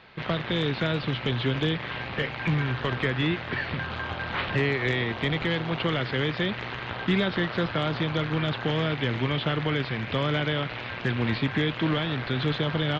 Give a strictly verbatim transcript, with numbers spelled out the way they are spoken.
parte de esa suspensión de... Eh, porque allí eh, eh, tiene que ver mucho la C B C y la SEXA estaba haciendo algunas podas de algunos árboles en toda el área del municipio de Tuluá y entonces se ha frenado.